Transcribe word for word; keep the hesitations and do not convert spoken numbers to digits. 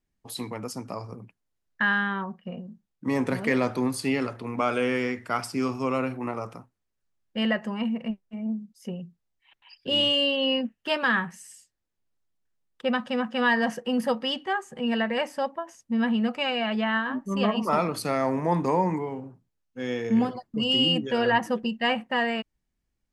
o cincuenta centavos de dólar. Ah, ok. Mientras que el Bueno, atún sí, el atún vale casi dos dólares una lata. el atún es, es- es- sí. Sí. ¿Y qué más? ¿Qué más, qué más, qué más? Las, en sopitas, en el área de sopas, me imagino que allá No, sí hay normal, o sopa. sea, un mondongo, Un eh, mondonguito, la tortilla. sopita esta